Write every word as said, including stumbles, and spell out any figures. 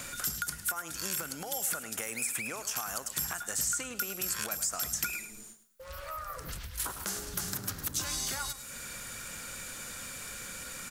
Find even more fun and games for your child at the C B B S website. Check out